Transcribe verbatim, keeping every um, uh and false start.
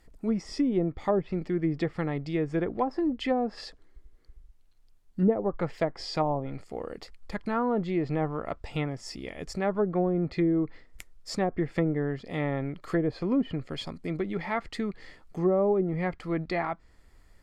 we see in parsing through these different ideas that it wasn't just network effects solving for it. Technology is never a panacea. It's never going to snap your fingers and create a solution for something, but you have to grow and you have to adapt.